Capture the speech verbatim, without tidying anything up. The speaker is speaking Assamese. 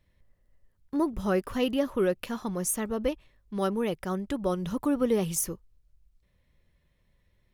মোক ভয় খুৱাই দিয়া সুৰক্ষা সমস্যাৰ বাবে মই মোৰ একাউণ্টটো বন্ধ কৰিবলৈ আহিছোঁ